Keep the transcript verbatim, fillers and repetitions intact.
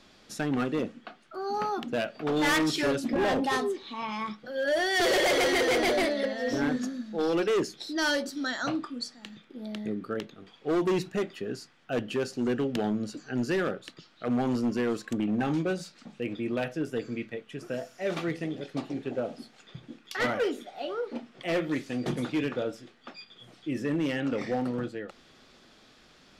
Same idea. Oh, They're all that's just your granddad's hair. That's all it is. No, it's my uncle's hair. Yeah. Your great uncle. All these pictures are just little ones and zeros. And ones and zeros can be numbers, they can be letters, they can be pictures. They're everything a computer does. Everything? Right. Everything a computer does is in the end a one or a zero.